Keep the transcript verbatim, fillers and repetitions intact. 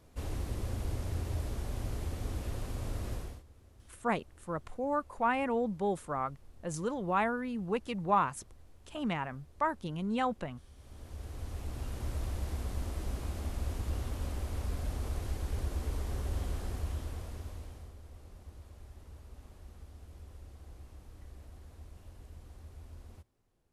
Fright for a poor, quiet old bullfrog, as little wiry, wicked Wasp came at him, barking and yelping.